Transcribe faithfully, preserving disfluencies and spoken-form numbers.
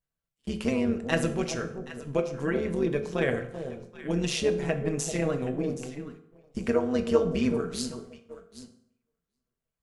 He came as a butcher, but gravely declared, when the ship had been sailing a week, he could only kill beavers.